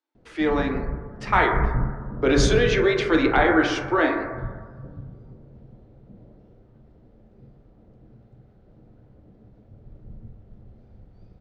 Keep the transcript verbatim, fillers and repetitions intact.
feeling tired. But as soon as you reach for the Irish Spring,